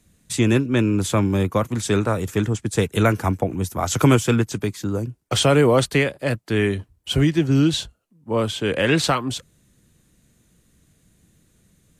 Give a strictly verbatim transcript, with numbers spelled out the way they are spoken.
C N N, men som øh, godt vil sælge dig et felthospital eller en kampvogn, hvis det var. Så kan man jo sælge lidt til begge sider, ikke? Og så er det jo også der, at øh, så vidt det vides, vores øh, allesammens